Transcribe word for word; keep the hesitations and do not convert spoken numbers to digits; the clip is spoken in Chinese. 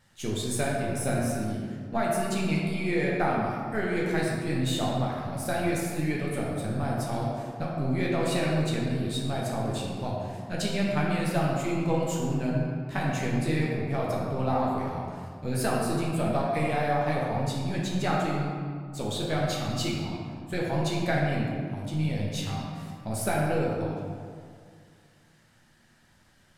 九十三点三四亿。外资今年一月大买，二月开始变成小买，三月、四月都转成卖超，那五月到现在目前呢也是卖超的情况。那今天盘面上，军工、储能、碳权这些股票涨多拉回哈，而市场资金转到 A I 啊，还有黄金，因为金价最近走势非常强劲啊，所以黄金概念股啊今天也很强，哦，散热哦。